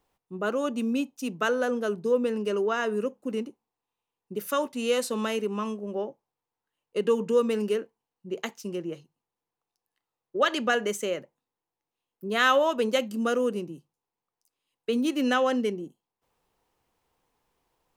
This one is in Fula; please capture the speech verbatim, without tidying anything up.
mbarodi micci ballal ngal domel ngel waawi rokkude ndi ndi fawti yeeso mayri mangu ngo e dow domel ngel ndi acci ngel yahi waɗi balɗe seeɗa ñaawooɓe njaggi mbarodi ndi ɓe njiɗi nawande ndi